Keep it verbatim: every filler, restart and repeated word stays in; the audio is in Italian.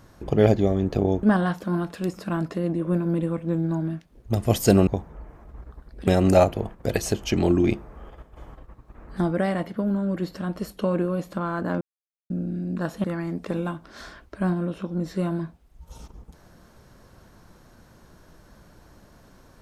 Relativamente poco. Ma là stava un altro ristorante di cui non mi ricordo il nome. Ma forse non è andato per esserci mo lui. No, però era tipo uno, un ristorante storico e stava da, da seriamente là. Però non lo so come si chiama.